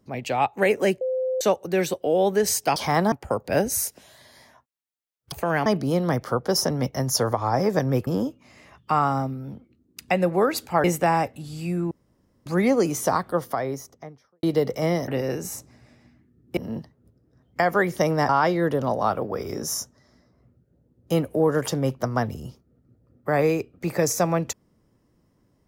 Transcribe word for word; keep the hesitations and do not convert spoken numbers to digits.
my job, right? Like, so there's all this stuff. Can I purpose around my be in my purpose and and survive and make me? Um, and the worst part is that you really sacrificed and traded in it is in everything that I hired in a lot of ways in order to make the money, right? Because someone